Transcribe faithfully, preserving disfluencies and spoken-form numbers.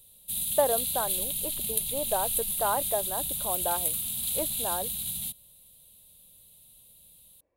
ਧਰਮ ਸਾਨੂੰ ਇੱਕ ਦੂਜੇ ਦਾ ਸਤਿਕਾਰ ਕਰਨਾ ਸਿਖਾਉਂਦਾ ਹੈ। ਇਸ ਨਾਲ